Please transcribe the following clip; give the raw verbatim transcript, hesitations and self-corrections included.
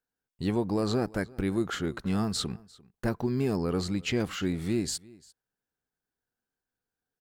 Его глаза, так привыкшие к нюансам, так умело различавшие весь